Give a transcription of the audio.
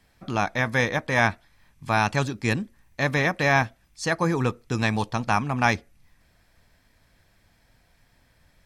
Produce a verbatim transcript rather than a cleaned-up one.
là e vê ép tê a và theo dự kiến, e vê ép tê a sẽ có hiệu lực từ ngày một tháng tám năm nay.